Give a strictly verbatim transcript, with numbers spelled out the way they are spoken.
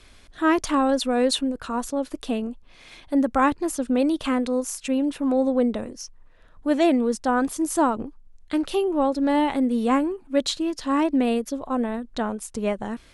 High towers rose from the castle of the king, and the brightness of many candles streamed from all the windows. Within was dance and song, and King Waldemar and the young, richly attired maids of honour danced together.